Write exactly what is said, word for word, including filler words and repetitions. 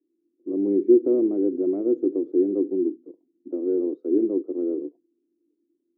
La munició estava emmagatzemada sota el seient del conductor, darrere el seient del carregador.